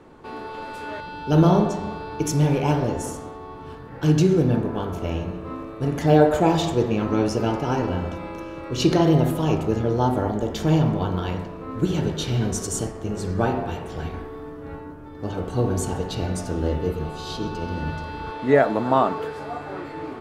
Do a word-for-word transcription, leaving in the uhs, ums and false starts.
Lamont, it's Mary Alice. I do remember one thing. When Claire crashed with me on Roosevelt Island, when she got in a fight with her lover on the tram one night, we have a chance to set things right by Claire. Well, her poems have a chance to live even if she didn't. Yeah, Lamont.